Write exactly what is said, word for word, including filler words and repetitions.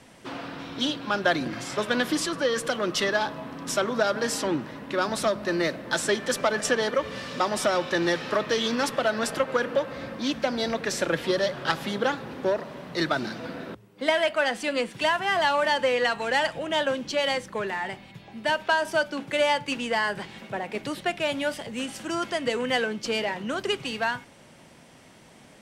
y mandarinas. Los beneficios de esta lonchera saludables son que vamos a obtener aceites para el cerebro, vamos a obtener proteínas para nuestro cuerpo y también lo que se refiere a fibra por el banano. La decoración es clave a la hora de elaborar una lonchera escolar. Da paso a tu creatividad para que tus pequeños disfruten de una lonchera nutritiva